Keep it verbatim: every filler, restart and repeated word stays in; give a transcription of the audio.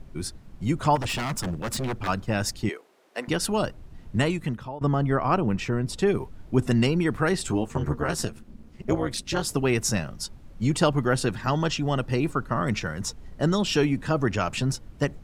You call the shots on what's in your podcast queue. And guess what? Now you can call them on your auto insurance too with the Name Your Price tool from Progressive. It works just the way it sounds. You tell Progressive how much you want to pay for car insurance, and they'll show you coverage options that